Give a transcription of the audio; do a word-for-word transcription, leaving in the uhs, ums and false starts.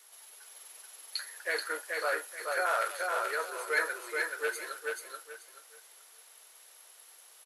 Because the others randomly,